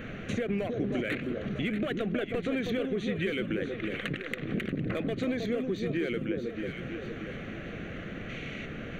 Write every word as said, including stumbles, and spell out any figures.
Все нахуй, блядь. Ебать, там, блядь, пацаны сверху сидели, блядь. Там пацаны сверху сидели, блядь.